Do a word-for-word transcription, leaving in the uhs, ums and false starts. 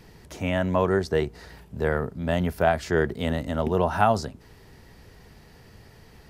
CAN motors. They, they're manufactured in a, in a little housing.